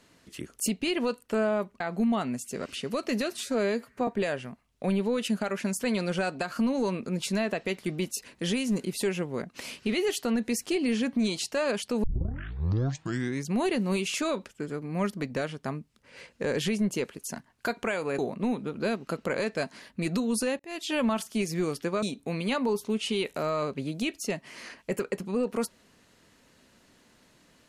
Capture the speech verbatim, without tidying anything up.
Теперь вот э, о гуманности вообще. Вот идет человек по пляжу. У него очень хорошее настроение, он уже отдохнул, он начинает опять любить жизнь и все живое. И видит, что на песке лежит нечто, что из моря, но еще, может быть, даже там жизнь теплится. Как правило, ну, да, как правило, это медузы, опять же, морские звезды. И у меня был случай э, в Египте, это, это было просто...